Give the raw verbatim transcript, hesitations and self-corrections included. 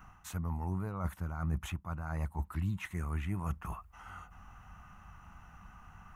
jsem mluvil a která mi připadá jako klíč k jeho životu.